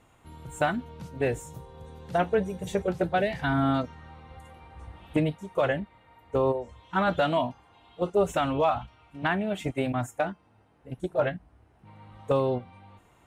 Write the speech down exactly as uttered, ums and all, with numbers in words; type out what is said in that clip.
সান দেশ। তারপরে জিজ্ঞাসা করতে পারে তিনি কি করেন, তো আনাতা নো ওতো সান ওয়া নানি ও শিতে ইমাসু কা, কি করেন। তো